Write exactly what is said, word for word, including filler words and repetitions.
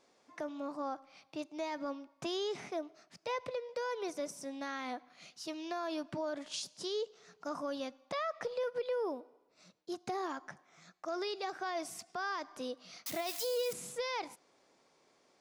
Під небом тихим, в теплім домі засинаю, зі мною поруч ті, кого я так люблю. І так, коли лягаю спати, радіє серце.